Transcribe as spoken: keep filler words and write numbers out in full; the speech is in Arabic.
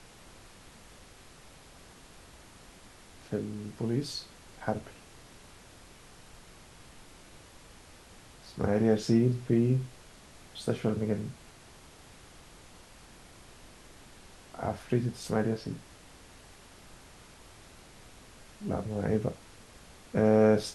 في البوليس حربي. إسماعيل ياسين في مستشفى المجانين. عفريتة إسماعيل ياسين. لا، ما إيه بقى. آه